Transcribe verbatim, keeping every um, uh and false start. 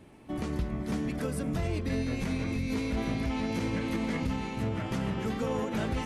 Because maybe you're gonna be